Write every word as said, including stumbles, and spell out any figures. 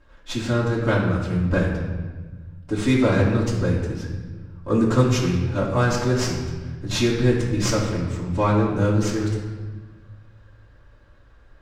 She found her grandmother in bed. The fever had not abated. On the contrary, her eyes glistened, and she appeared to be suffering from violent nervous irritation.